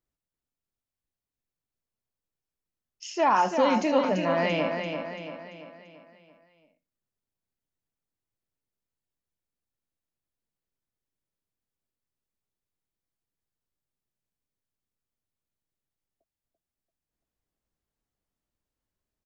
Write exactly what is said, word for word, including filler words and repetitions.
是啊，所以这个很难诶。